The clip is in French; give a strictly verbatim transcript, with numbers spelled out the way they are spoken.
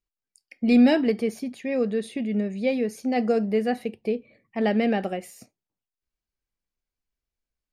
L'immeuble était situé au-dessus d'une vieille synagogue désaffectée, à la même adresse.